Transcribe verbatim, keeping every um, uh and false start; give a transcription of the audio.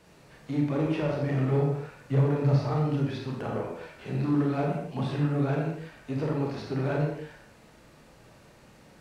ఈ పరీక్షా సమయంలో ఎవరెంత సహనం చూపిస్తుంటారో హిందువులు కానీ ముస్లింలు కానీ ఇతర మతస్థులు కానీ